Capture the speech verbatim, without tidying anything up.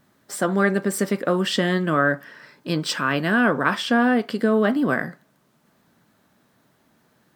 somewhere in the Pacific Ocean or in China or Russia. It could go anywhere.